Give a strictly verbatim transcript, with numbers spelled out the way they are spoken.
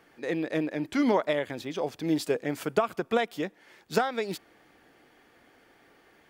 een, een, een tumor ergens is, of tenminste een verdachte plekje, zijn we in